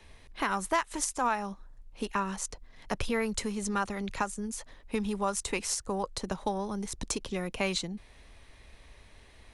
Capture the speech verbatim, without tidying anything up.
"How's that for style?" he asked, appearing to his mother and cousins, whom he was to escort to the hall on this particular occasion.